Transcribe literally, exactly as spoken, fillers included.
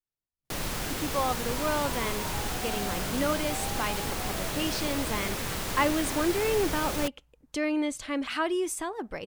people all over the world and getting like noticed by different publications. And I was wondering about, like, during this time, how do you celebrate?